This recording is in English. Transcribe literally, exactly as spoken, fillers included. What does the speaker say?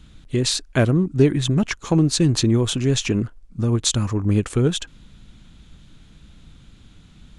Yes, Adam, there is much common sense in your suggestion, though it startled me at first.